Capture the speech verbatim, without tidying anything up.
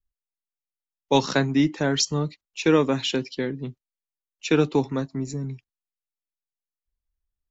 با خنده‌ای ترسناک چرا وحشت کردیم؟ چرا تهمت می زنی؟